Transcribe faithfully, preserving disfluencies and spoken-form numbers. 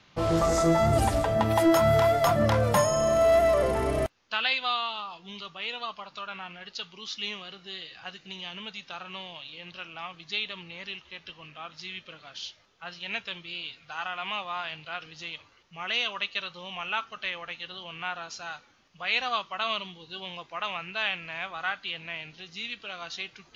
தலைவா, உங்க பைரவா படத்தோட நான் நடிச்ச ப்ரூஸ்லியும் வருது, அதுக்கு நீங்க அனுமதி தரணும் என்றெல்லாம் விஜயிடம் நேரில் கேட்டுக்கொண்டார் ஜி வி பிரகாஷ். அது என்ன தம்பி, தாராளமா வா என்றார் விஜயும். மலையை உடைக்கிறதும் மல்லாக்கோட்டையை உடைக்கிறதும் ஒன்னா ராசா, பைரவா படம் வரும்போது உங்க படம் வந்தா என்ன வராட்டி என்ன என்று ஜி வி பிரகாஷை